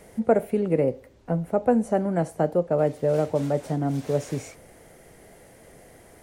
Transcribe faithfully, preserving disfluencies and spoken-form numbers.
Un perfil grec. Em fa pensar en una estàtua que vaig veure quan vaig anar amb tu a Sicília.